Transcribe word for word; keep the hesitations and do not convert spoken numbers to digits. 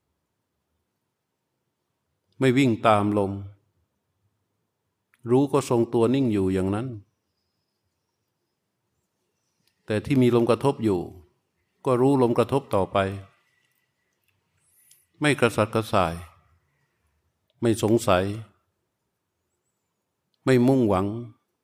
ไม่วิ่งตามลมรู้ก็ทรงตัวนิ่งอยู่อย่างนั้นแต่ที่มีลมกระทบอยู่ก็รู้ลมกระทบต่อไปไม่กระสับกระส่ายไม่สงสัยไม่มุ่งหวัง